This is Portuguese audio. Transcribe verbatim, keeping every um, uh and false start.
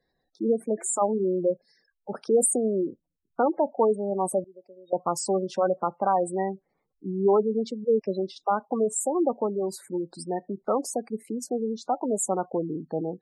Que reflexão linda. Porque, assim, tanta coisa na nossa vida que a gente já passou, a gente olha para trás, né? E hoje a gente vê que a gente está começando a colher os frutos, né? Com tanto sacrifício, a gente está começando a colheita, né?